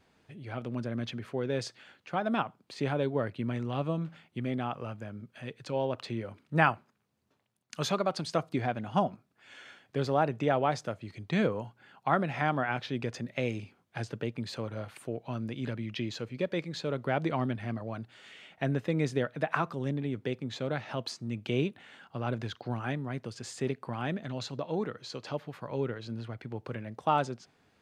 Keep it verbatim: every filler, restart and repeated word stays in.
You have the ones that I mentioned before this. Try them out. See how they work. You may love them. You may not love them. It's all up to you. Now, let's talk about some stuff you have in a home. There's a lot of D I Y stuff you can do. Arm and Hammer actually gets an A as the baking soda for on the E W G. So if you get baking soda, grab the Arm and Hammer one. And the thing is there, the alkalinity of baking soda helps negate a lot of this grime, right? Those acidic grime and also the odors. So it's helpful for odors. And this is why people put it in closets.